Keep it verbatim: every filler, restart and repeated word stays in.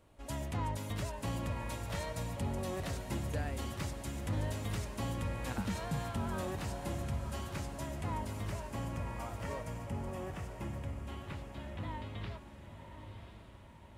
ดีใจ